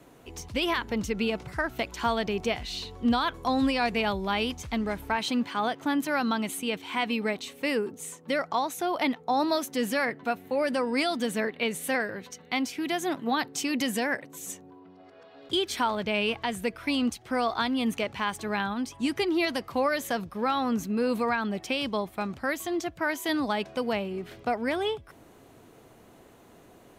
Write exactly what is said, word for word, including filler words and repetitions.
They happen to be a perfect holiday dish. Not only are they a light and refreshing palate cleanser among a sea of heavy, rich foods, they're also an almost dessert before the real dessert is served. And who doesn't want two desserts? Each holiday, as the creamed pearl onions get passed around, you can hear the chorus of groans move around the table from person to person like the wave. But really?